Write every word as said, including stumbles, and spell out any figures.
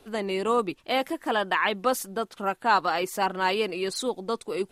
Nairobi ee ka kala dhacay bas dad rakaab ay saarnaayeen iyo suuq dadku ay